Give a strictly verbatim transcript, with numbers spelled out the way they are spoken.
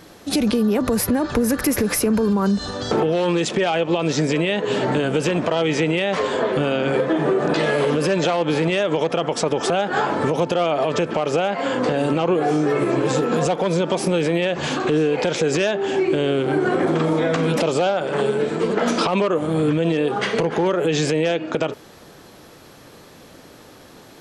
Ергене босна пызык теслик сем булман. Он испе айыпланы жинзене, везен правизене, везен жалобизене, воготра бокса докса, воготра аутет парза, законзене постановление тершлезе, тарза, хамор мене прокурор жинзене кадар.